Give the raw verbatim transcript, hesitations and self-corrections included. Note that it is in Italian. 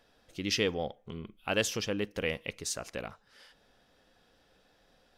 Perché dicevo, adesso c'è l'E tre e che salterà.